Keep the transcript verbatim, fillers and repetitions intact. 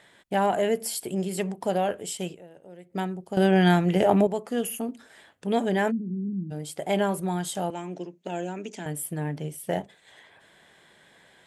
Ya evet işte İngilizce bu kadar şey e, öğretmen bu kadar önemli ama bakıyorsun buna önem verilmiyor. İşte en az maaşı alan gruplardan bir tanesi neredeyse.